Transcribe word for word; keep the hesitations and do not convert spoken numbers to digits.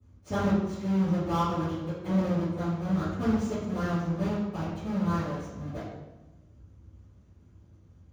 Some of the streams of lava which emanated from him are twenty-six miles in length by two miles in depth.